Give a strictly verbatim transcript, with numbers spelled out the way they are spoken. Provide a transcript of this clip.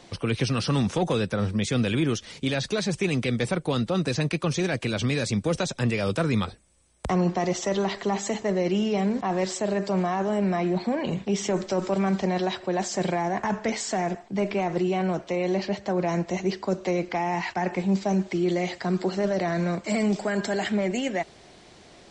Los colegios no son un foco de transmisión del virus y las clases tienen que empezar cuanto antes, aunque considera que las medidas impuestas han llegado tarde y mal. A mi parecer, las clases deberían haberse retomado en mayo o junio y se optó por mantener la escuela cerrada a pesar de que habrían hoteles, restaurantes, discotecas, parques infantiles, campus de verano. En cuanto a las medidas...